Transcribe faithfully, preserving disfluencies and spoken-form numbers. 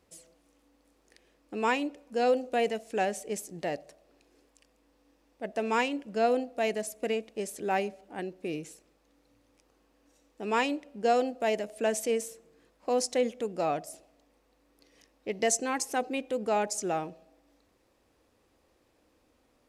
The mind governed by the flesh is death, but the mind governed by the Spirit is life and peace. The mind governed by the flesh is hostile to God's. It does not submit to God's law.